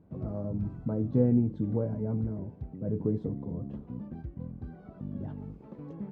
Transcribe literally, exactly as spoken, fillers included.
um, my journey to where I am now by the grace of God. Yeah.